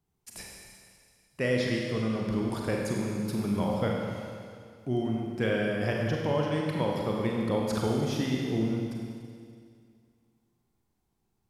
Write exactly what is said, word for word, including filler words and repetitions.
der Schritt, den er noch gebraucht hat, um zu machen. Und äh, er hat dann schon ein paar Schritte gemacht, aber immer ganz komische. Und